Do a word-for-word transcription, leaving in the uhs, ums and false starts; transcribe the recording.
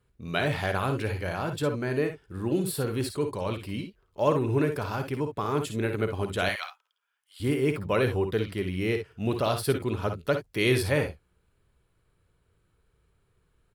میں حیران رہ گیا جب میں نے روم سروس کو کال کی اور انہوں نے کہا کہ وہ پانچ منٹ میں پہنچ جائے گا۔ یہ ایک بڑے ہوٹل کے لیے متاثر کن حد تک تیز ہے۔